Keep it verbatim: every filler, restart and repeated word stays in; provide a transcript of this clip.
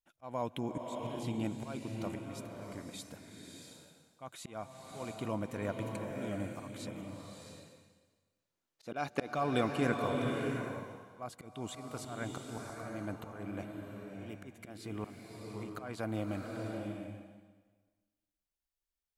avautuu yksi Helsingin vaikuttavimmista näkymistä. Kaksi ja puoli kilometriä pitkä Nyönin akseli. Se lähtee Kallion kirkolta, laskeutuu Siltasaaren Katuhakaniemen torille, yli Pitkän sillan, ohi Kaisaniemen